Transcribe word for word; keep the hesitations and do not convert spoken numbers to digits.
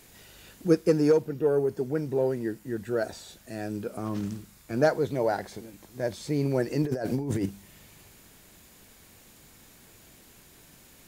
with in the open door with the wind blowing your, your dress. And, um, and that was no accident. That scene went into that movie.